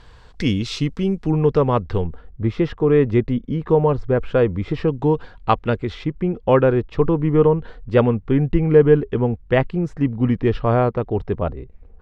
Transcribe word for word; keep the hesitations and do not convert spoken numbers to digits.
একটি শিপিং পূর্ণতা মাধ্যম, বিশেষ করে যেটি ই-কমার্স ব্যবসায় বিশেষজ্ঞ, আপনাকে শিপিং অর্ডারের ছোট বিবরণ যেমন প্রিন্টিং লেবেল এবং প্যাকিং স্লিপগুলিতে সহায়তা করতে পারে।